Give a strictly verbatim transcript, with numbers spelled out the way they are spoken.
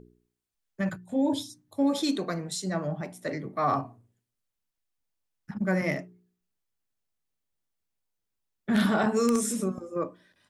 なんかコーヒーコーヒーとかにもシナモン入ってたりとか、なんかね、あ、そうそうそうそうそう。